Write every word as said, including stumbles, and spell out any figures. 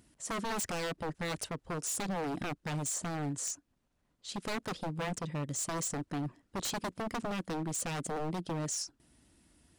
Sylvia's galloping thoughts were pulled suddenly up by his silence. She felt that he wanted her to say something, but she could think of nothing besides an ambiguous,